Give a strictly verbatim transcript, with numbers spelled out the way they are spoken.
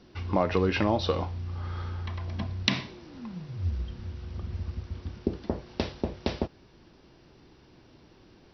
modulation also.